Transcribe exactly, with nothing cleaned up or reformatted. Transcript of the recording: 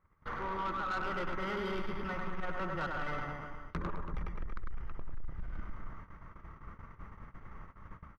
तो चला के देखते हैं ये कितना कितना तक जाता है।